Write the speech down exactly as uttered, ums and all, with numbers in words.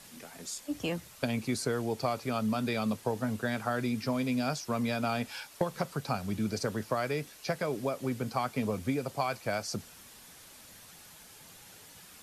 guys. Thank you. Thank you, sir. We'll talk to you on Monday on the program. Grant Hardy joining us, Ramya and I, for Cut for Time. We do this every Friday. Check out what we've been talking about via the podcast.